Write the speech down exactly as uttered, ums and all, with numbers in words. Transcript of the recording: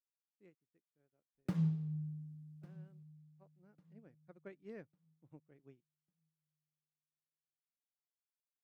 The eighty-six there, that's it. Um, apart from that, anyway, have a great year or a great week.